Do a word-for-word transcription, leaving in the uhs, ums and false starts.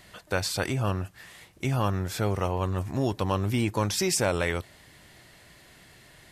tässä ihan, ihan seuraavan muutaman viikon sisällä.